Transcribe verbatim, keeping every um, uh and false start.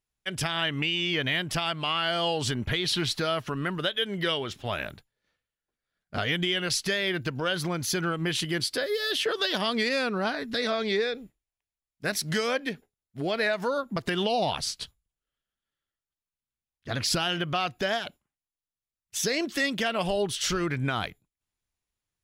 anti-me and anti-Miles and Pacer stuff. Remember, that didn't go as planned. Uh, Indiana State at the Breslin Center at Michigan State. Yeah, sure, they hung in, right? They hung in. That's good, whatever, but they lost. Got excited about that. Same thing kind of holds true tonight.